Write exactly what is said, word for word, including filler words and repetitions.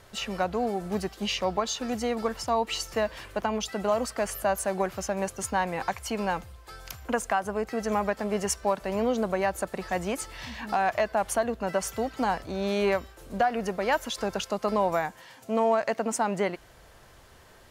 В следующем году будет еще больше людей в гольф-сообществе, потому что Белорусская ассоциация гольфа совместно с нами активно рассказывает людям об этом виде спорта. И не нужно бояться приходить. Mm-hmm. Это абсолютно доступно. И да, люди боятся, что это что-то новое, но это на самом деле